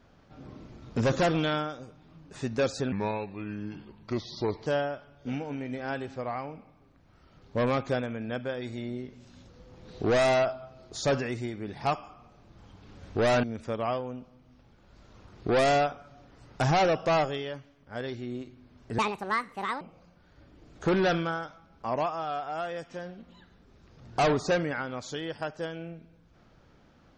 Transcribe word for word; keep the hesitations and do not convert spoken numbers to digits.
ذكرنا في الدرس الماضي قصة مؤمن آل فرعون وما كان من نبأه وصدعه بالحق ومن فرعون، وهذا الطاغية عليه لعنة الله فرعون كلما رأى آية أو سمع نصيحة